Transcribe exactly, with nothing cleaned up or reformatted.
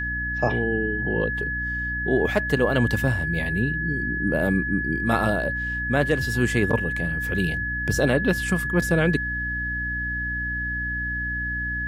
صح. و... وحتى لو أنا متفهم يعني ما ما, ما جلس أسوي شيء ضرك أنا فعليا، بس أنا جلس أشوفك بس أنا عندك